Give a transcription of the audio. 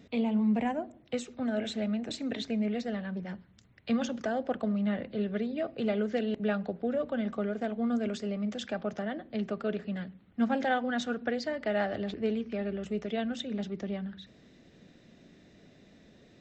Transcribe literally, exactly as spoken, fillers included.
El alumbrado es uno de los elementos imprescindibles de la Navidad. Hemos optado por combinar el brillo y la luz del blanco puro con el color de algunos de los elementos que aportarán el toque original. No faltará alguna sorpresa que hará las delicias de los vitorianos y las vitorianas.